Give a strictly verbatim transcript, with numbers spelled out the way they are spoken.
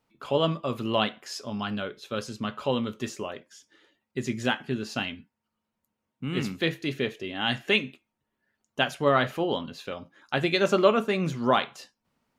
column of likes on my notes versus my column of dislikes is exactly the same. Mm. It's fifty-fifty. And I think that's where I fall on this film. I think it does a lot of things right.